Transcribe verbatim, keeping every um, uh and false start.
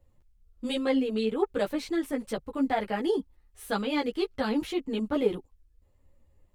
మిమ్మల్ని మీరు ప్రొఫెషనల్స్ అని చెప్పుకుంటారు కానీ సమయానికి టైంషీట్ నింపలేరు.